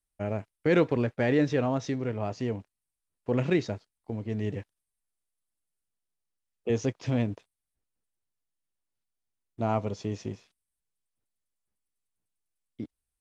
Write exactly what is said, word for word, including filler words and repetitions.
la verdad. Pero por la experiencia nomás siempre los hacíamos. Por las risas, como quien diría. Exactamente. Nada, pero sí, sí. Sí.